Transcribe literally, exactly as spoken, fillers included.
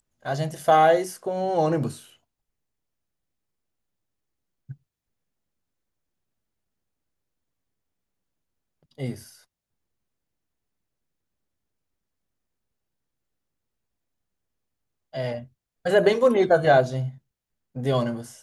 A gente faz com ônibus. Isso. É. Mas é bem bonita a viagem de ônibus.